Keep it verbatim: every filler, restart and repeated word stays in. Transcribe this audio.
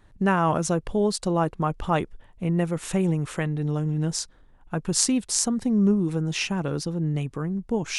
Now, as I paused to light my pipe, a never-failing friend in loneliness, I perceived something move in the shadows of a neighbouring bush.